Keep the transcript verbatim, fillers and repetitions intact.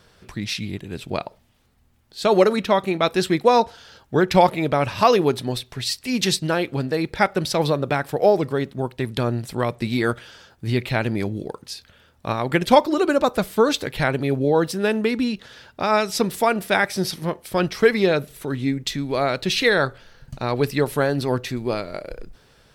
appreciated as well. So what are we talking about this week? Well, we're talking about Hollywood's most prestigious night when they pat themselves on the back for all the great work they've done throughout the year, the Academy Awards. Uh, we're going to talk a little bit about the first Academy Awards and then maybe uh, some fun facts and some fun trivia for you to uh, to share uh, with your friends or to uh,